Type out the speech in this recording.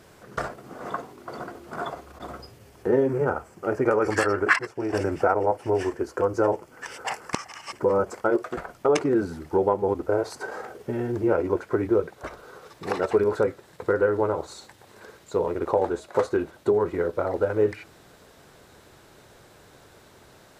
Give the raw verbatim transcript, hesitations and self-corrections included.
And yeah, I think I like him better this way than in Battle Ops mode with his guns out. But I, I like his robot mode the best. And yeah, he looks pretty good. And that's what he looks like compared to everyone else. So I'm going to call this busted door here battle damage.